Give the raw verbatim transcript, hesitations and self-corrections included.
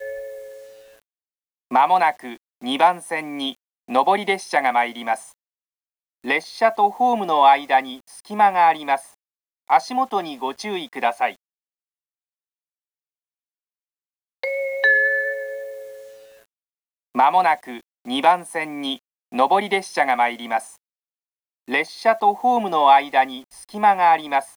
まもなくにばん線に上り列車が参ります。列車とホームの間に隙間があります。足元にご注意ください。まもなくにばん線に上り列車が参ります。列車とホームの間に隙間があります。